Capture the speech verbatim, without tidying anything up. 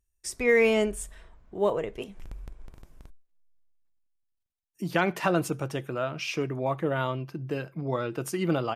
experience, what would it be? Young talents in particular should walk around the world that's even alive